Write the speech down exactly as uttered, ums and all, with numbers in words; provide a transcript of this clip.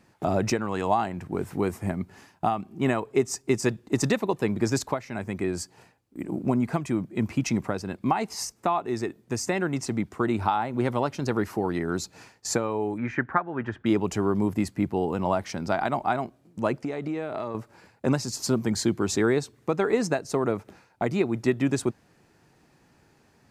uh, generally aligned with with him. Um, you know, it's it's a it's a difficult thing because this question, I think, is when you come to impeaching a president, my thought is that the standard needs to be pretty high. We have elections every four years, so you should probably just be able to remove these people in elections. I, I don't I don't like the idea of, unless it's something super serious, but there is that sort of idea. We did do this with